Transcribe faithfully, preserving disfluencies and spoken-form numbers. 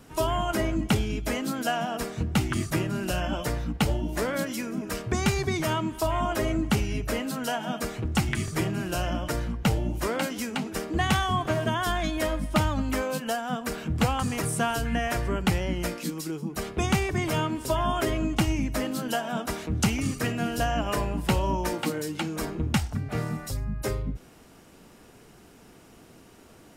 Falling deep in love, deep in love over you. Baby, I'm falling deep in love, deep in love over you. Now that I have found your love, promise I'll never make you blue. Baby, I'm falling deep in love, deep in love over you.